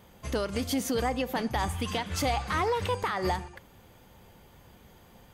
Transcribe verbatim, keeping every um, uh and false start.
tordici su Radio Fantastica c'è Alla Catalla.